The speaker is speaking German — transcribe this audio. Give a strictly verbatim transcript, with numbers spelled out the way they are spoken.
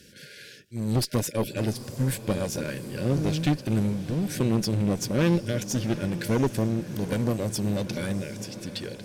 muss das auch alles prüfbar sein. Ja? Das steht in einem Buch von neunzehnhundertzweiundachtzig, wird eine Quelle von November neunzehnhundertdreiundachtzig zitiert.